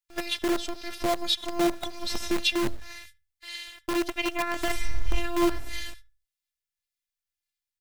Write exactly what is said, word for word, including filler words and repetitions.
Eu expresso de formas como, como se sentiu. Muito obrigada. Eu...